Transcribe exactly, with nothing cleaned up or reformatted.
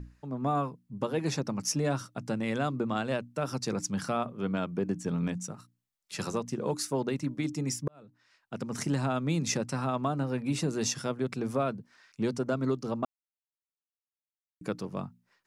הוא אמר, ברגע שאתה מצליח, אתה נעלם במעלה התחת של עצמך ומאבד את זה לנצח. כשחזרתי לאוקספורד הייתי בלתי נסבל. אתה מתחיל להאמין שאתה האמן הרגיש הזה שחייב להיות לבד, להיות אדם מלא דרמטיקה טובה.